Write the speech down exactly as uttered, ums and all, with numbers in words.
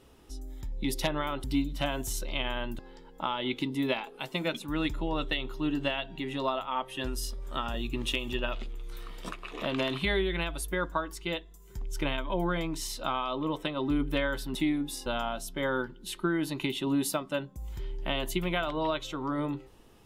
use ten round detents, and uh, you can do that. I think that's really cool that they included that. Gives you a lot of options. Uh, you can change it up. And then here you're gonna have a spare parts kit. It's gonna have O-rings, uh, a little thing of lube there, some tubes, uh, spare screws in case you lose something. And it's even got a little extra room